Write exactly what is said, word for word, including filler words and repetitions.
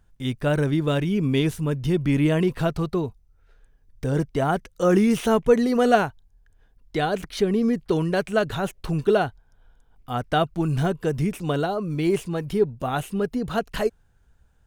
एका रविवारी मेसमध्ये बिर्याणी खात होतो, तर त्यात अळी सापडली मला. त्याच क्षणी मी तोंडातला घास थुंकला. आता पुन्हा कधीच मला मेसमध्ये बासमती भात खाय